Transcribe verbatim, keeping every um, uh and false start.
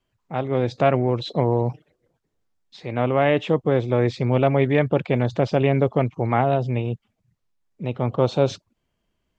algo de Star Wars o si no lo ha hecho, pues lo disimula muy bien porque no está saliendo con fumadas ni, ni con cosas